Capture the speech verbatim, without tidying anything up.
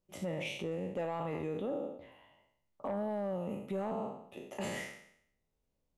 bitmemişti, devam ediyordu. Aa ya